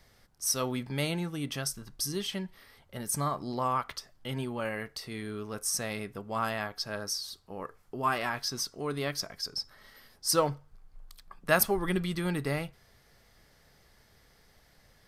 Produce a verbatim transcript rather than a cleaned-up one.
So we've manually adjusted the position, and it's not locked anywhere to, let's say, the y-axis or y-axis or the x-axis. So that's what we're going to be doing today.